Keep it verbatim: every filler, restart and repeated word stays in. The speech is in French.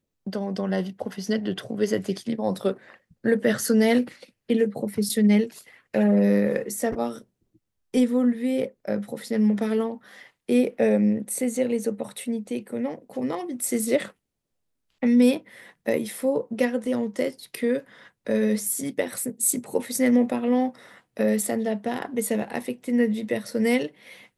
dans, dans la vie professionnelle, de trouver cet équilibre entre le personnel et le professionnel, euh, savoir évoluer euh, professionnellement parlant et euh, saisir les opportunités qu'on a, qu'on a envie de saisir. Mais euh, il faut garder en tête que euh, si, perso- si professionnellement parlant, euh, ça ne va pas, ben, ça va affecter notre vie personnelle.